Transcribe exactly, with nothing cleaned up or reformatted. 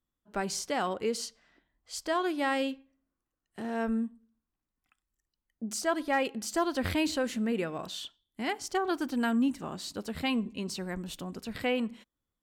bij stel is, stel dat jij, um, stel dat jij, stel dat er geen social media was. Hè? Stel dat het er nou niet was, dat er geen Instagram bestond, dat er geen